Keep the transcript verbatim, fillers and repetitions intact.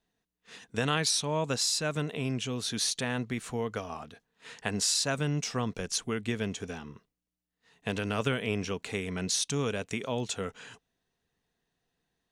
Then I saw the seven angels who stand before God, and seven trumpets were given to them. And another angel came and stood at the altar